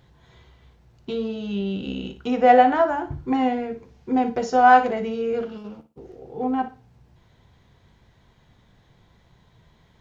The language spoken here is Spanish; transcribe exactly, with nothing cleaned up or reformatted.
Y, y de la nada me, me empezó a agredir una